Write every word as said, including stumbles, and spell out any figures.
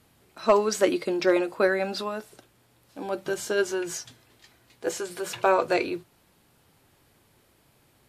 hose that you can drain aquariums with. And what this is is, this is the spout that you